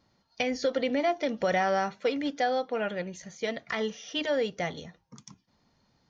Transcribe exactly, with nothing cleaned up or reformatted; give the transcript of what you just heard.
En su primera temporada fue invitado por la organización al Giro de Italia.